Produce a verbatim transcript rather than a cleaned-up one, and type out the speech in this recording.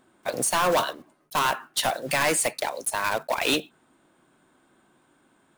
長沙灣發長街食油炸鬼